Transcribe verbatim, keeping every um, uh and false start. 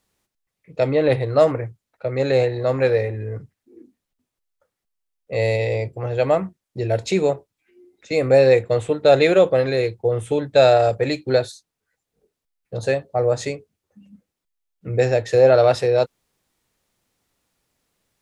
Cámbiales el nombre. Cámbiale el nombre del... Eh, ¿cómo se llama? Del archivo. Sí, en vez de consulta libro, ponerle consulta películas. No sé, algo así. En vez de acceder a la base de datos.